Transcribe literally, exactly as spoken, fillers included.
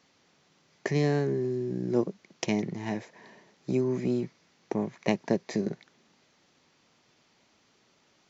clear look can have U V protected too